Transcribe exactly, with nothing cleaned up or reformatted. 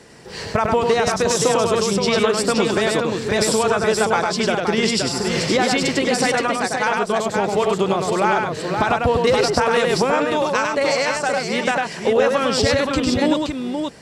Para poder as pessoas, hoje em dia, nós estamos vendo pessoas às vezes abatidas, tristes, e a gente tem que sair da nossa casa, do nosso conforto, do nosso lar, para poder estar levando até essa vida o evangelho que muda.